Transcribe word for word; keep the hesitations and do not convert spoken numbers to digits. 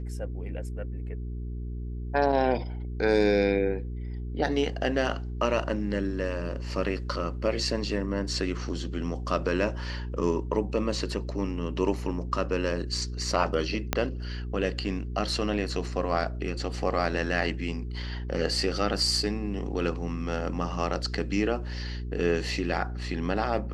تكسب وإيه الأسباب لكده؟ آه آه يعني أنا أرى أن ال فريق باريس سان جيرمان سيفوز بالمقابلة. آآ ربما ستكون ظروف المقابلة ص صعبة جدًا، ولكن أرسنال يتوفر ع يتوفر على لاعبين آآ صغار السن ولهم آه، مهارات كبيرة آآ في الع في الملعب.